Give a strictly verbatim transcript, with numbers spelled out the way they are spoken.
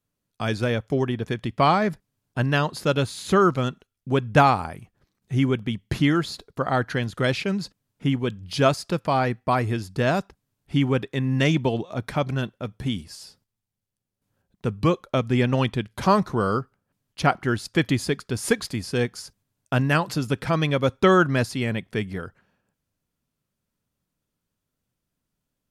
Isaiah forty to fifty-five announced that a servant would die. He would be pierced for our transgressions. He would justify by his death. He would enable a covenant of peace. The book of the Anointed Conqueror, chapters fifty-six to sixty-six, announces the coming of a third messianic figure.